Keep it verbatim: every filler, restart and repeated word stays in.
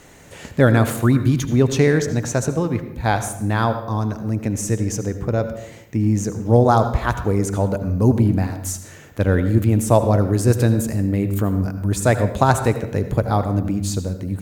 There are now free beach wheelchairs and accessibility paths now on Lincoln City. So they put up these rollout pathways called Moby mats that are U V and saltwater resistant and made from recycled plastic that they put out on the beach so that you